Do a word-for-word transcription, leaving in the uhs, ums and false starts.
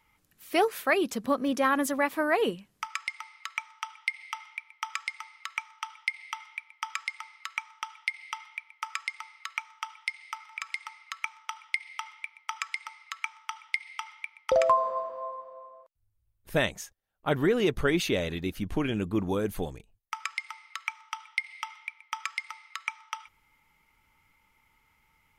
Feel free to put me down as a referee. Thanks. I'd really appreciate it if you put in a good word for me.